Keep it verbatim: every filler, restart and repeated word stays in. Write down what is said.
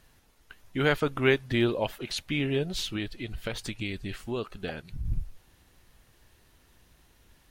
You have a great deal of experience with investigative work then.